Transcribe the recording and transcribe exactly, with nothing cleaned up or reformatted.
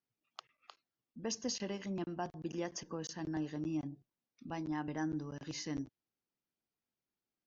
Beste zereginen bat bilatzeko esan nahi genien, baina beranduegi zen.